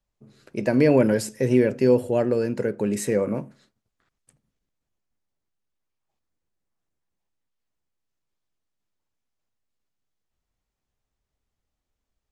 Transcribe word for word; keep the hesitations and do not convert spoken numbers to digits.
Y también, bueno, es, es divertido jugarlo dentro de Coliseo, ¿no?